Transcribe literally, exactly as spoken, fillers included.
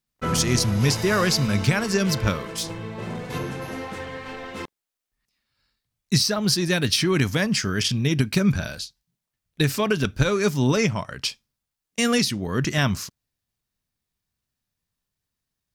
is Mysterious Mechanisms Post. Some say that true adventurers need a compass. They followed the pole of Leyhart. In this word, am